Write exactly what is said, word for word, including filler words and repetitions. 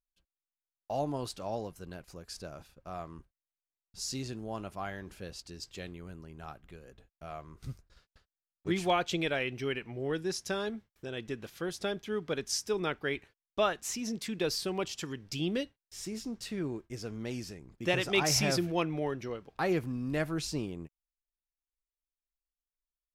almost all of the Netflix stuff. Um, season one of Iron Fist is genuinely not good. Um, which... Rewatching it, I enjoyed it more this time than I did the first time through, but it's still not great. But season two does so much to redeem it. Season two is amazing. That it makes I season have, one more enjoyable. I have never seen